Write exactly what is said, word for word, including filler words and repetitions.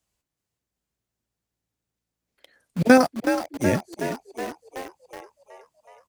Well well, yeah.